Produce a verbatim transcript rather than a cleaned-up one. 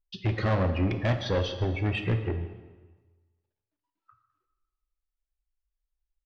ecology, access is restricted.